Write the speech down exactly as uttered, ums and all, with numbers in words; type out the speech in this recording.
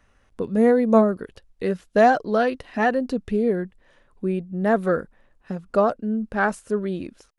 But Mary Margaret, if that light hadn't appeared, we'd never have gotten past the reeves.